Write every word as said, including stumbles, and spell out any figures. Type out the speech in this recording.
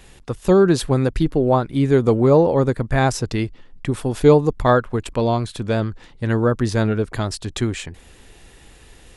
The third is when the people want either the will or the capacity to fulfill the part which belongs to them in a representative constitution.